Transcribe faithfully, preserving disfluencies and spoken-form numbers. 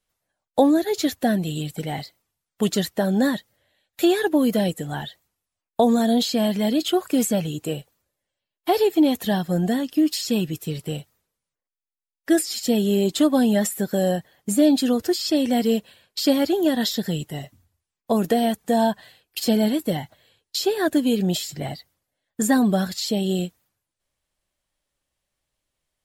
Onlara cırtdan deyirdilər. Bu cırtdanlar xiyar boydaydılar. Onların şəhərləri çox gözəl idi. Hər evin ətrafında gül çiçək bitirdi. Qız çiçəyi, çoban yastığı, zəncirotu çiçəkləri şəhərin yaraşığı idi. Orada hətta küçələrə də çiçək adı vermişdilər. Zambaq çiçəyi.